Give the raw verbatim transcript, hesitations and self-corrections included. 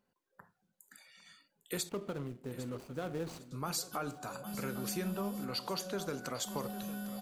Esto permite velocidades más alta, reduciendo los costes del transporte.